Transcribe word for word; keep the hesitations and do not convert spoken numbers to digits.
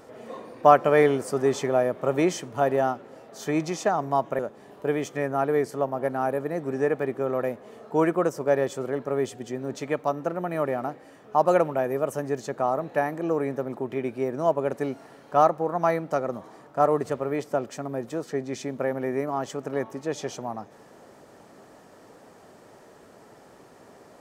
പാട്ടവയിൽ സ്വദേശികളായ പ്രവീഷ്, ഭാര്യ ശ്രീജിഷ, അമ്മ പ്രവീഷിൻ്റെ നാല് വയസ്സുള്ള മകൻ ആരവിനെ ഗുരുതര പരിക്കുകളോടെ കോഴിക്കോട് സ്വകാര്യ ആശുപത്രിയിൽ പ്രവേശിപ്പിച്ചു. ഇന്ന് ഉച്ചയ്ക്ക് പന്ത്രണ്ട് മണിയോടെയാണ് അപകടമുണ്ടായത്. ഇവർ സഞ്ചരിച്ച കാറും ടാങ്കർ ലോറിയും തമ്മിൽ കൂട്ടിയിടിക്കുകയായിരുന്നു. അപകടത്തിൽ കാർ പൂർണ്ണമായും തകർന്നു. കാർ ഓടിച്ച പ്രവീഷ് തൽക്ഷണം മരിച്ചു. ശ്രീജിഷയും പ്രേമലതയും ആശുപത്രിയിൽ എത്തിച്ച ശേഷമാണ്